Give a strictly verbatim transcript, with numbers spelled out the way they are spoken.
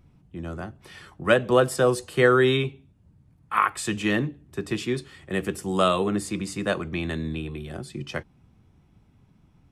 You know that? Red blood cells carry oxygen to tissues, and if it's low in a C B C, that would mean anemia. So you check